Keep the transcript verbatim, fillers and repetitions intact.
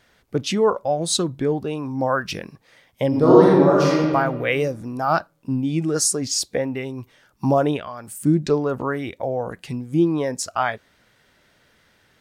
but you are also building margin, and building margin by way of not needlessly spending money on food delivery or convenience items.